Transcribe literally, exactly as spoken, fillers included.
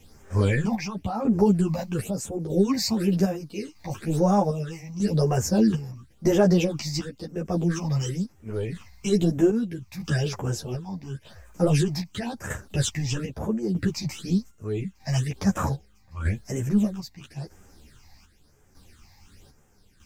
Ouais. Donc j'en parle, bon, de, bah, de façon drôle, sans vulgarité, pour pouvoir euh, réunir dans ma salle euh, déjà des gens qui se diraient peut-être même pas bonjour dans la vie. Ouais. Et de deux, de tout âge, quoi. C'est vraiment de... Alors je dis quatre, parce que j'avais promis à une petite fille, oui. Elle avait quatre ans. Ouais. Elle est venue voir mon spectacle.